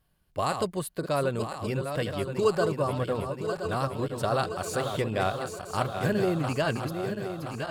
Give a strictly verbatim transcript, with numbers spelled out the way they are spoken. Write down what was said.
పాత పుస్తకాలను ఇంత ఎక్కువ ధరకు అమ్మడం నాకు చాలా అసహ్యంగా, అర్థంలేనిదిగా అనిపిస్తుంది.